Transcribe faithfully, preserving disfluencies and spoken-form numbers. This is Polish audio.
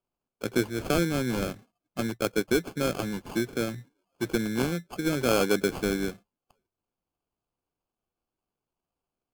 Zatezysalna, antypatetyczna antysa, przy tym nie przywiązała do siebie.